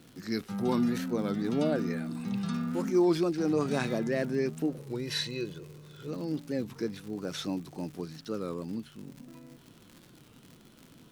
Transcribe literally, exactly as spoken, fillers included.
que ficou me ficou na memória, porque hoje o Antenor Gargalhada é pouco conhecido. Eu não tenho, porque a divulgação do compositor era muito